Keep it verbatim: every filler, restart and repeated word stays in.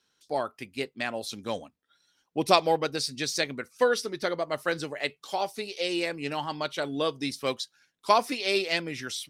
spark to get Matt Olson going. We'll talk more about this in just a second. But first, let me talk about my friends over at Coffee A M. You know how much I love these folks. Coffee A M is your